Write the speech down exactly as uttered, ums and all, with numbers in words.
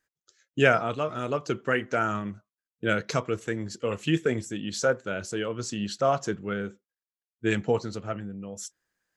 Yeah, I'd love I'd love to break down, you know, a couple of things or a few things that you said there. So you obviously you started with the importance of having the North